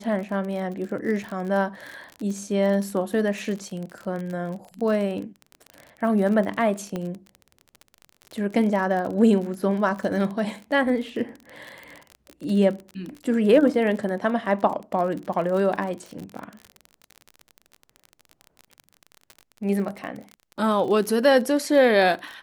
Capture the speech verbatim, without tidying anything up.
产上面，比如说日常的一些琐碎的事情，可能会让原本的爱情就是更加的无影无踪吧，可能会，但是也嗯，就是也有些人可能他们还保保保留有爱情吧，你怎么看呢？嗯，我觉得就是